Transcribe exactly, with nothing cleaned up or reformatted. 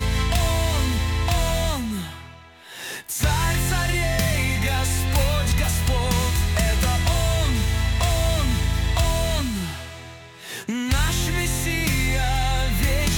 Он, Он, Царь царей, Господь Господ. Это Он, Он, Он, наш Мессия.